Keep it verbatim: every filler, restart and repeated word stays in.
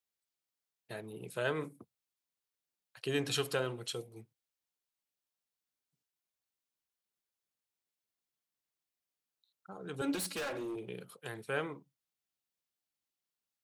يعني فاهم؟ أكيد أنت شُفت يعني الماتشات دي. آه، ليفاندوسكي يعني خ يعني فاهم؟